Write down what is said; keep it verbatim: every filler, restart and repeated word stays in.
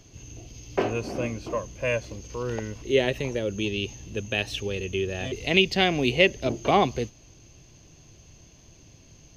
for this thing to start passing through. Yeah, I think that would be the, the best way to do that. Anytime we hit a bump, it